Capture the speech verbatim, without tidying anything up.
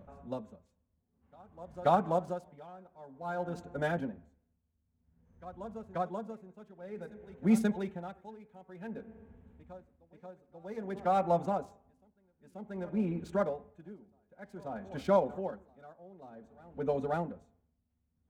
loves us. God loves us beyond our wildest imaginings. God loves us, God loves us in such a way that we simply cannot fully comprehend it, because, because the way in which God loves us is something that we struggle to do, to exercise, to show forth in our own lives with those around us.